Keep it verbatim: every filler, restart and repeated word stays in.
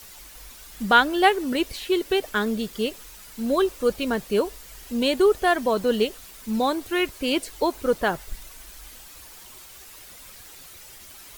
বাংলার মৃৎশিল্পের আঙ্গিকে মূল প্রতিমাতেও মেদুর তার বদলে মন্ত্রের তেজ ও প্রতাপ।